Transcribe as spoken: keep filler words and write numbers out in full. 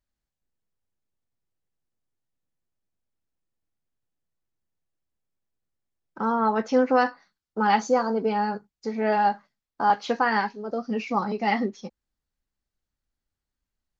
啊，我听说马来西亚那边就是呃吃饭啊什么都很爽，也感觉很便宜。